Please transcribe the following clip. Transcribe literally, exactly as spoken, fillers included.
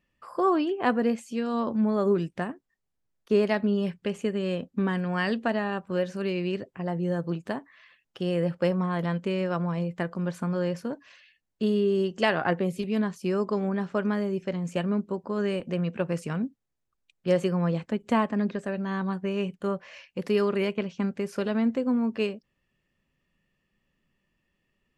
Hobby apareció modo adulta, que era mi especie de manual para poder sobrevivir a la vida adulta, que después más adelante vamos a estar conversando de eso. Y claro, al principio nació como una forma de diferenciarme un poco de, de mi profesión. Yo así como, ya estoy chata, no quiero saber nada más de esto, estoy aburrida que la gente solamente como que